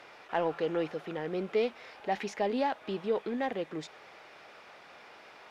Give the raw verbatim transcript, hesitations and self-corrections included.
algo que no hizo finalmente, la Fiscalía pidió una reclusión